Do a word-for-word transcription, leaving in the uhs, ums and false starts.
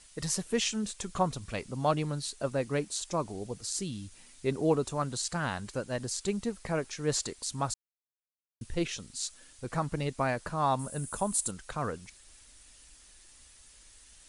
It is sufficient to contemplate the monuments of their great struggle with the sea in order to understand that their distinctive characteristics must be patience, accompanied by a calm and constant courage.